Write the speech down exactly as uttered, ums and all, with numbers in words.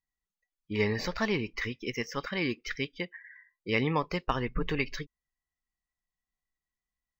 Il y a une centrale électrique et cette centrale électrique est alimentée par les poteaux électriques.